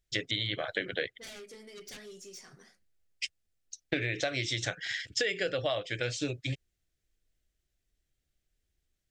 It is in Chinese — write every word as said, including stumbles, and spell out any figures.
界第一嘛，对不对？对，就是那个樟宜机场嘛。对对，樟宜机场这个的话，我觉得是应